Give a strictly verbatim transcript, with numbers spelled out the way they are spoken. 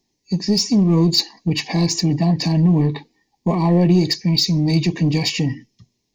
Existing roads which pass through downtown Newark were already experiencing major congestion.